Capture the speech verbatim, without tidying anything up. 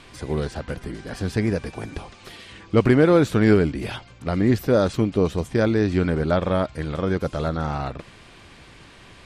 seguro desapercibidas. Enseguida te cuento. Lo primero, el sonido del día. La ministra de Asuntos Sociales, Ione Belarra, en la radio catalana